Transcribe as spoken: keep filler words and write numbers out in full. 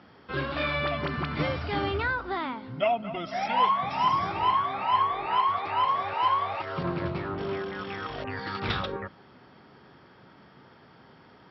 Who's going out there? Number six.